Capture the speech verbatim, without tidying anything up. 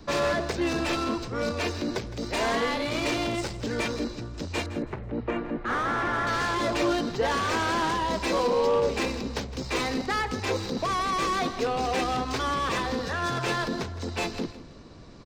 to prove that it's true. I would die for you, and that's why you're my